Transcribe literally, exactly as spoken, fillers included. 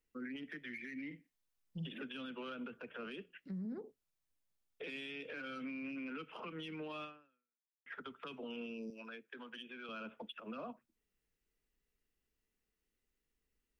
l'unité du génie, mmh. qui se dit en hébreu Andasakravit. Mmh. Et euh, le premier mois, le sept octobre, on, on a été mobilisés dans la frontière nord.